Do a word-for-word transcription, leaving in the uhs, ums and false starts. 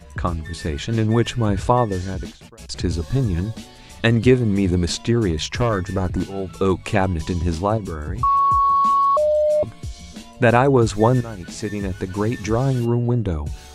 conversation in which my father had expressed his opinion and given me the mysterious charge about the old oak cabinet in his library. That I was one night sitting at the great drawing room window,